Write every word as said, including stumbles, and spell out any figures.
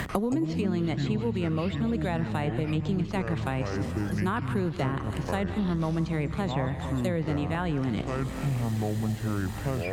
A woman's feeling that she will be emotionally gratified by making a sacrifice does not prove that, aside from her momentary pleasure, there is any value in it. Aside from her momentary pleasure.